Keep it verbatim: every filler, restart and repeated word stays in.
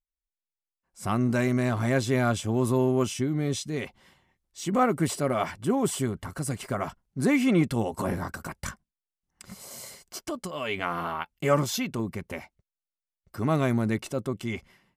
三代目林家正蔵を襲名して、しばらくしたら上州高崎からぜひにと声がかかった。ちとといがよろしいと受けて、熊谷まで来た時、